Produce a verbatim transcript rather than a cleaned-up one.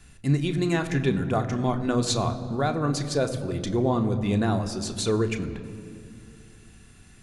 In the evening after dinner, Doctor Martineau sought, rather unsuccessfully, to go on with the analysis of Sir Richmond.